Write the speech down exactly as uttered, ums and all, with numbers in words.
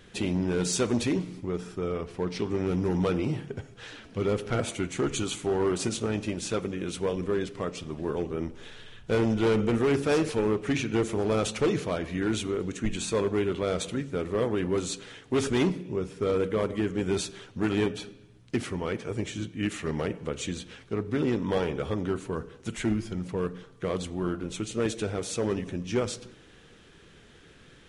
nineteen seventy with uh, four children and no money, but I've pastored churches for since nineteen seventy as well in various parts of the world, and and uh, been very thankful and appreciative for the last twenty-five years, which we just celebrated last week, that Valerie was with me, with uh, that God gave me this brilliant Ephraimite. I think she's Ephraimite, but she's got a brilliant mind, a hunger for the truth and for God's Word, and so it's nice to have someone you can just